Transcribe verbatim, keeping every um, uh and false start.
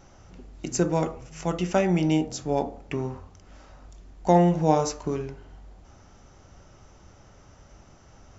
It's about forty five minutes' Walk to Kong Hwa School